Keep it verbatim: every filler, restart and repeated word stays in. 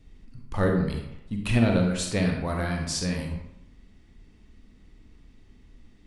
Pardon me, you cannot understand what I am saying.